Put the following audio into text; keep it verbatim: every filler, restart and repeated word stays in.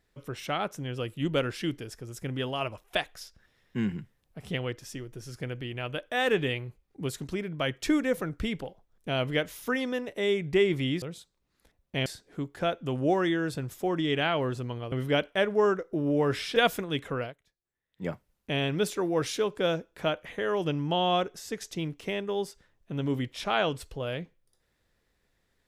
for shots, and he was like, you better shoot this because it's going to be a lot of effects. Mm-hmm. I can't wait to see what this is going to be. Now, the editing was completed by two different people. Uh, we've got Freeman A. Davies, and who cut The Warriors in forty-eight hours, among others. We've got Edward Warsh, definitely correct. Yeah. And Mister Warshilka cut Harold and Maude, sixteen Candles, and the movie Child's Play.